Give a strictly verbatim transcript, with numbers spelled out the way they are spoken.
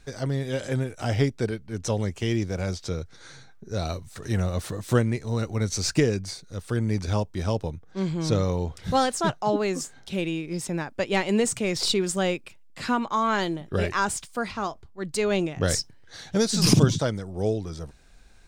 I mean, and it, I hate that it, it's only Katie that has to, uh, for, you know, a fr- friend, when it's the Skids, a friend needs help, you help them. Mm-hmm. So, well, it's not always Katie who's saying that, but yeah, in this case, she was like, come on, right. They asked for help. We're doing it. Right. And this is the first time that Roald has ever